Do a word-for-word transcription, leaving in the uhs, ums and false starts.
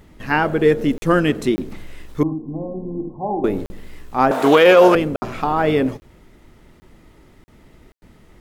inhabiteth eternity, whose name is holy. I dwell in the high and